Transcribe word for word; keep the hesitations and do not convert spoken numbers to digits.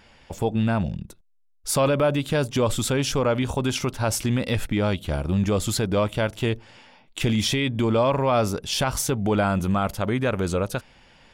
توافق نموند. سال بعد یکی از جاسوسای شوروی خودش رو تسلیم اف بی آی کرد. اون جاسوس ادعا کرد که کلیشه دلار رو از شخص بلند مرتبه‌ای در وزارت